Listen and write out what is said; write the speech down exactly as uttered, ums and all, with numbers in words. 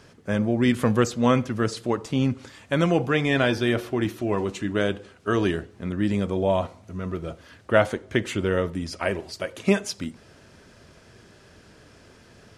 And we'll read from verse one through verse fourteen, and then we'll bring in Isaiah forty-four, which we read earlier in the reading of the law. Remember the graphic picture there of these idols that can't speak.